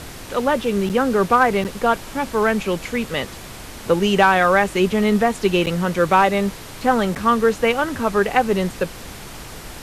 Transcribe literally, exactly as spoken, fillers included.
alleging the younger Biden got preferential treatment. The lead I R S agent investigating Hunter Biden telling Congress they uncovered evidence the